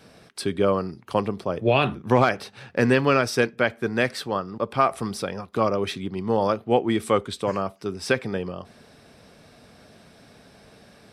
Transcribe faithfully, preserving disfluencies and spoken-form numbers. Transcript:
to go and contemplate. One. Right. And then when I sent back the next one, apart from saying, oh, God, I wish you'd give me more, like, what were you focused on after the second email?